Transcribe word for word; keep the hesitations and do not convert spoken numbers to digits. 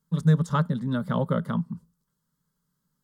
Ellers nede på trettende linjen kan afgøre kampen.